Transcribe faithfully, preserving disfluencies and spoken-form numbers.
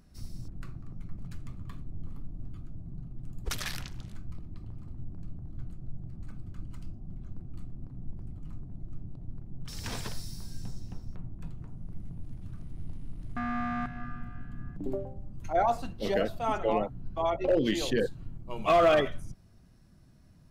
I also just okay. found a body Holy shields. shit. Oh my All right. God.